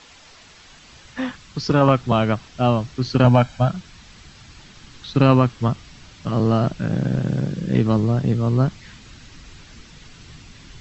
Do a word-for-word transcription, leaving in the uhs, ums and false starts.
Kusura bakma ağam. Tamam, kusura bakma. Kusura bakma. Vallahi eee, eyvallah eyvallah.